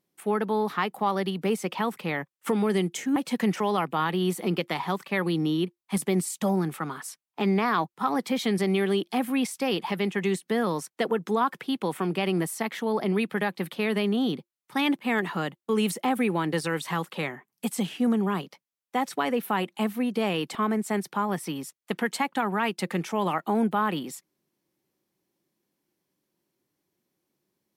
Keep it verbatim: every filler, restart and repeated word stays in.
affordable, high-quality, basic healthcare for more than two years to control our bodies and get the healthcare we need has been stolen from us. And now, politicians in nearly every state have introduced bills that would block people from getting the sexual and reproductive care they need. Planned Parenthood believes everyone deserves healthcare. It's a human right. That's why they fight every day common sense policies that protect our right to control our own bodies